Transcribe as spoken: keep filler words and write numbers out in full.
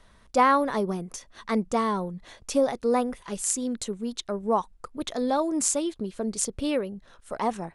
Down I went, and down, till at length I seemed to reach a rock which alone saved me from disappearing forever.